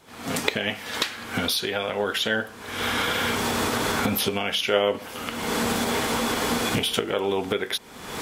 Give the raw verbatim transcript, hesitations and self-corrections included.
Okay, uh, see how that works there? That's a nice job. You still got a little bit of